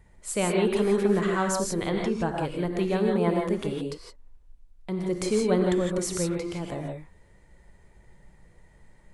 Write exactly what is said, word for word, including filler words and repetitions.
Sandy, coming from the house with an empty bucket, met the young man at the gate, and the two went toward the spring together.